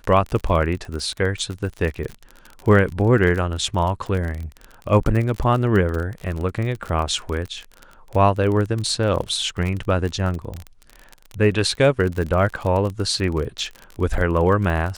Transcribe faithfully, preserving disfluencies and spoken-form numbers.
brought the party to the skirts of the thicket, where it bordered on a small clearing, opening upon the river and looking across which, while they were themselves screened by the jungle, they discovered the dark hull of the Sea Witch, with her lower masts